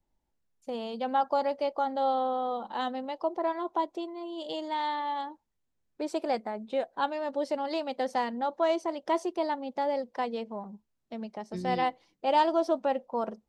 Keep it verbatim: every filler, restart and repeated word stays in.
Sí, yo me acuerdo que cuando a mí me compraron los patines y, y la bicicleta, yo, a mí me pusieron un límite, o sea, no puede salir casi que la mitad del callejón de mi casa, o sea, Mm, era, era algo súper corto.